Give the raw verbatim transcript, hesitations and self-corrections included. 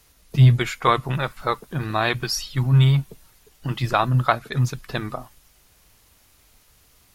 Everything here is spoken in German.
Die Bestäubung erfolgt im Mai bis Juni und die Samenreife im September.